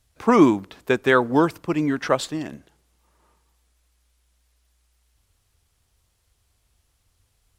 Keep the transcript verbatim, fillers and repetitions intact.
proved that they're worth putting your trust in.